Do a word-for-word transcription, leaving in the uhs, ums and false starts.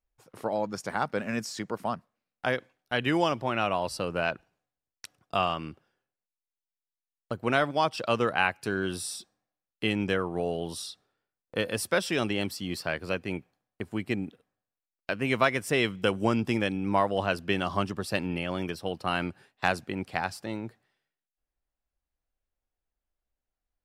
for all of this to happen, and it's super fun. I, I do want to point out also that, um, like when I watch other actors in their roles, especially on the M C U side, because I think if we can, I think if I could say the one thing that Marvel has been one hundred percent nailing this whole time has been casting.